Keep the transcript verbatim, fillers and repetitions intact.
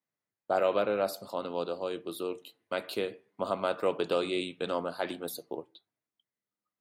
برابر رسم خانواده‌های بزرگ، مکه محمد را به دایه‌ای به نام حلیمه سپرد.